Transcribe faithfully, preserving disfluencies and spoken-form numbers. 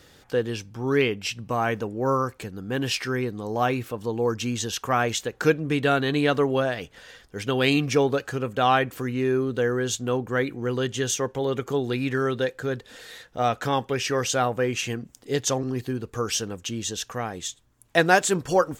that is bridged by the work and the ministry and the life of the Lord Jesus Christ that couldn't be done any other way. There's no angel that could have died for you. There is no great religious or political leader that could uh, accomplish your salvation. It's only through the person of Jesus Christ. And that's important